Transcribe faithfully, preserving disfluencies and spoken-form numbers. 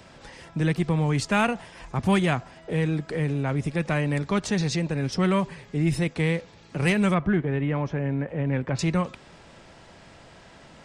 del equipo Movistar, apoya el, el, la bicicleta en el coche, se sienta en el suelo y dice que rien ne va plus, que diríamos en, en el casino.